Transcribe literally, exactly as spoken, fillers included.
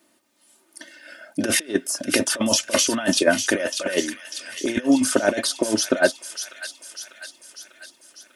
De fet, aquest famós personatge, creat per ell, era un frare exclaustrat.